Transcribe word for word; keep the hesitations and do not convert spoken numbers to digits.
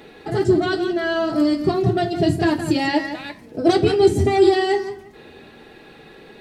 Zwracać uwagi na kontrmanifestacje, robimy swoje.